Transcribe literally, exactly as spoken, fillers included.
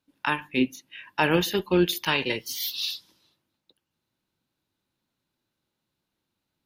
aphids are also called stylets.